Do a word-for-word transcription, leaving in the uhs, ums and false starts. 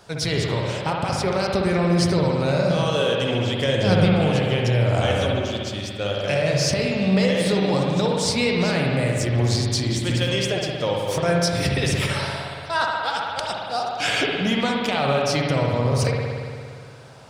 Francesco, appassionato di Rolling Stone? Eh? No, di musica in generale. Ah, di musica in generale. Mezzo musicista. Eh, sei un mezzo, non si è mai mezzi musicisti. Specialista in citofono. Francesco. Mi mancava il citofono, sai?